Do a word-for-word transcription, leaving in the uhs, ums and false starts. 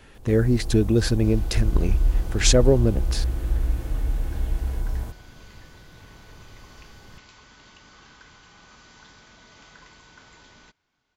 There he stood listening intently for several minutes.